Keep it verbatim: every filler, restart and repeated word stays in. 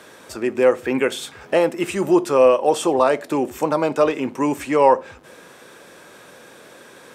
with their fingers. And if you would uh, also like to fundamentally improve your